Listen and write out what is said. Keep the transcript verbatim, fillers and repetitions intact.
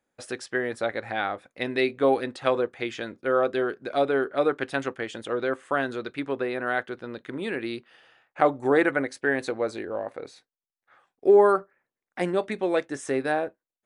best experience I could have, and they go and tell their patients, their other, the other, other potential patients, or their friends, or the people they interact with in the community, how great of an experience it was at your office. Or I know people like to say that,